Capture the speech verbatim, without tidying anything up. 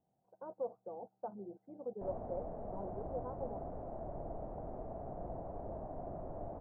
importante parmi les fibres de l'orchestre dans les opéras romantiques.